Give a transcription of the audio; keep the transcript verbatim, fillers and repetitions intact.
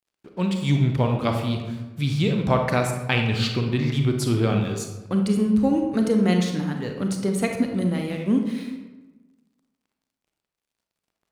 und Jugendpornografie, wie hier im Podcast Eine Stunde Liebe zu hören ist. Und diesen Punkt mit dem Menschenhandel und dem Sex mit Minderjährigen,